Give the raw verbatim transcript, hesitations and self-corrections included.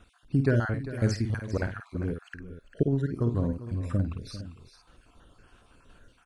He died as he had left lived, wholly alone in front of us.